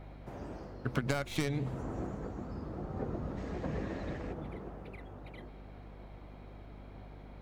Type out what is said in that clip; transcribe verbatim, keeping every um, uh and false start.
The production.